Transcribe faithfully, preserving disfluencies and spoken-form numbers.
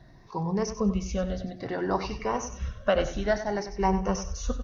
con unas condiciones meteorológicas parecidas a las plantas